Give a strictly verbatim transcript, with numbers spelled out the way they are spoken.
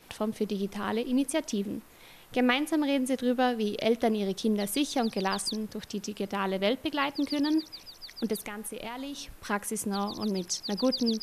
Plattform für digitale Initiativen. Gemeinsam reden sie darüber, wie Eltern ihre Kinder sicher und gelassen durch die digitale Welt begleiten können und das Ganze ehrlich, praxisnah und mit einer guten